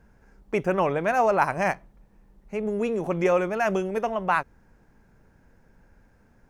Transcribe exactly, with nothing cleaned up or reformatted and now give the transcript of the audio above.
ปิดถนนเลยไหมล่ะวันหลังอ่ะให้มึงวิ่งอยู่คนเดียวเลยไหมล่ะมึงไม่ต้องลำบาก